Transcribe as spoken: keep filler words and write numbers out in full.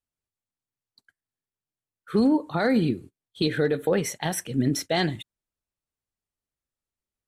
"Who are you?" he heard a voice ask him in Spanish.